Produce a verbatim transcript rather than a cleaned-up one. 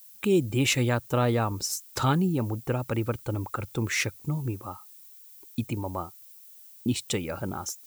के देशयात्रायां स्थानीयमुद्रापरिवर्तनं कर्तुं शक्नोमि वा इति मम निश्चयः नास्ति।